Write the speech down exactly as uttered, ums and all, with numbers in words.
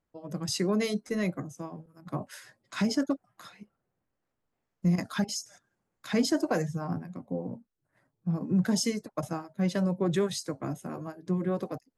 もうだからよん、ごねん行ってないからさ、もうなんか、会社とか、会ね、会社、会社とかでさ、なんかこう、まあ、昔とかさ、会社のこう上司とかさ、まあ、同僚とか